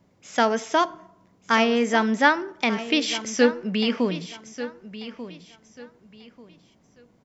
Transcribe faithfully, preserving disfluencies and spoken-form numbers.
soursop, air zam zam, and fish soup bee hoon.